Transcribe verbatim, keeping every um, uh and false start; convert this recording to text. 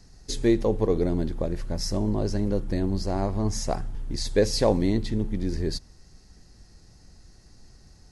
Respeito ao programa de qualificação, nós ainda temos a avançar, especialmente no que diz respeito